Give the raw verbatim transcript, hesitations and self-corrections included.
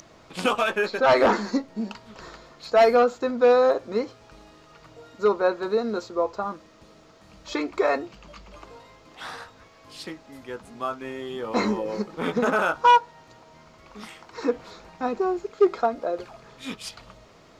Steiger! Steiger aus dem Bild! Nicht? So, wer, wer will denn das überhaupt haben? Schinken! Schinken gets money, oh. Alter, sind wir krank, Alter.